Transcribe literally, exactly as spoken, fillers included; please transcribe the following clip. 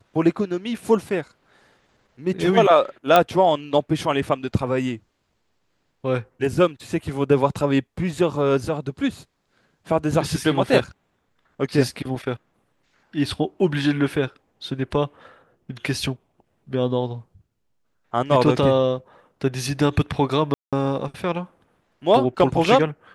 Pour l'économie, il faut le faire. Mais tu Et vois, oui, là, là, tu vois, en empêchant les femmes de travailler, ouais. les hommes, tu sais qu'ils vont devoir travailler plusieurs euh, heures de plus, faire des Et heures c'est ce qu'ils vont faire. supplémentaires. Ok. C'est ce qu'ils vont faire. Et ils seront obligés de le faire. Ce n'est pas une question, mais un ordre. Un Et toi, ordre, ok. t'as, t'as des idées un peu de programme à, à faire là? Moi, Pour, pour comme le programme, Portugal?